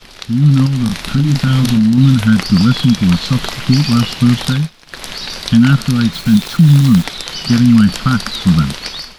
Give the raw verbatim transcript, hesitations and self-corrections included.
Do you know that thirty thousand women had to listen to a substitute last Thursday? And after I'd spent two months getting my facts for them.